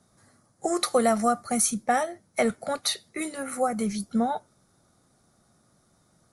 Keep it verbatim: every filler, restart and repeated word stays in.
Outre la voie principale, elle compte une voie d'évitement.